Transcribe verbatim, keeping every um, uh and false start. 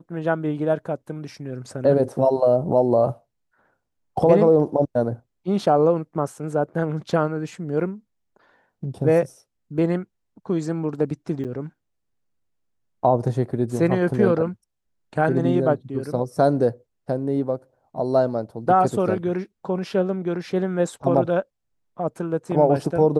unutmayacağım bilgiler kattığımı düşünüyorum sana. Evet, valla valla. Kolay Benim kolay unutmam yani. inşallah unutmazsın. Zaten unutacağını düşünmüyorum. Ve İmkansız. benim quizim burada bitti diyorum. Abi teşekkür ediyorum. Seni Hakkını helal et. öpüyorum. Beni Kendine iyi bilgilendirdin bak için çok sağ diyorum. ol. Sen de. Kendine iyi bak. Allah'a emanet ol. Daha Dikkat et sonra kendine. görü- konuşalım, görüşelim ve skoru Tamam. da hatırlatayım Ama o baştan. spor